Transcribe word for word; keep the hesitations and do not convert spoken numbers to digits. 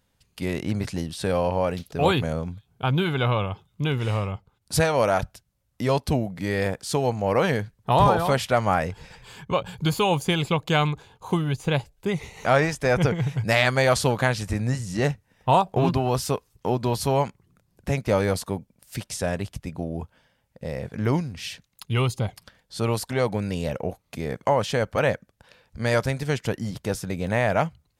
i mitt liv, så jag har inte Oj. varit med om. Ja, nu vill jag höra. Nu vill jag höra. Så här var det att jag tog eh, sovmorgon ju ja, på ja. första maj. Du sov till klockan sju trettio. Ja, just det. Jag tog... Nej, men jag sov kanske till nio. Ja. Mm. Och, då så, och då så tänkte jag att jag ska fixa en riktigt god eh, lunch. Just det. Så då skulle jag gå ner och eh, ja, köpa det. Men jag tänkte först ta Ica som ligger nära.